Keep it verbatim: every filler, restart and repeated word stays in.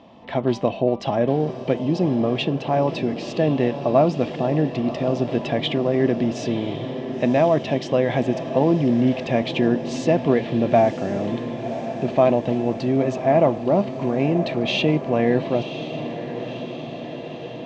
covers the whole title, but using motion tile to extend it allows the finer details of the texture layer to be seen. And now our text layer has its own unique texture separate from the background. The final thing we'll do is add a rough grain to a shape layer for us.